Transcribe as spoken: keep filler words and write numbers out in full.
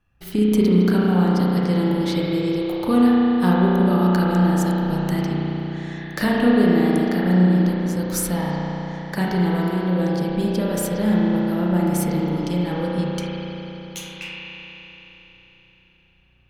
Fitiri mukama wangye akagira ngu nshemereire kukora ahabw'okuba we akaba naaza kuba tariho. Kandi obwe naanye nkaba ninyenda kuza kusaara kandi na banywani bangye baingi abasiraamu bakaba banyesire ngu ndye nabo Eid.